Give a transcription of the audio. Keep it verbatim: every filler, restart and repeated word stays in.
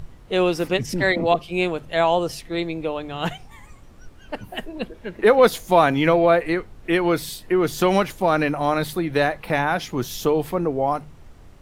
it was a bit scary walking in with all the screaming going on. It was fun. You know what? It it was it was so much fun, and honestly, that cache was so fun to watch